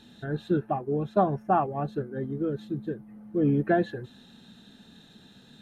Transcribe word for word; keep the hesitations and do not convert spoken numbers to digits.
南是法国上萨瓦省的一个市镇，位于该省